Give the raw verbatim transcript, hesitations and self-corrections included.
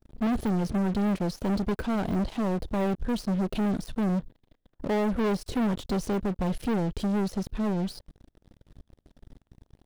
Nothing is more dangerous than to be caught and held by a person who cannot swim, or who is too much disabled by fear to use his powers.